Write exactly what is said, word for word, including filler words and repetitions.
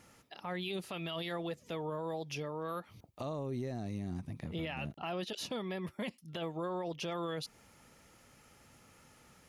Are you familiar with the rural juror? Oh, yeah, yeah, I think I've heard Yeah, that. I was just remembering the rural jurors.